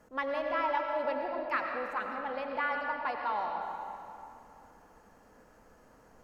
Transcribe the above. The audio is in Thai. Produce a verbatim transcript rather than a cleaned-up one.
มันเล่นได้แล้วกูเป็นผู้กำกับกูสั่งให้มันเล่นได้ก็ต้องไปต่อ